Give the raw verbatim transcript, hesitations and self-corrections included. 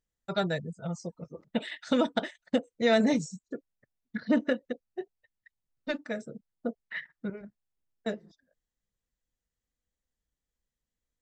わかんないです。あ、そっか、そっか。まあ、言わないです。そっか、そっか。うん。